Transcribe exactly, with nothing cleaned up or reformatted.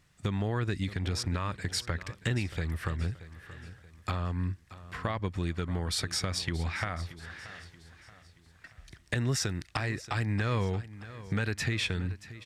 the more that you can just not expect anything from it, um, probably the more success you will have. And listen, I, I know meditation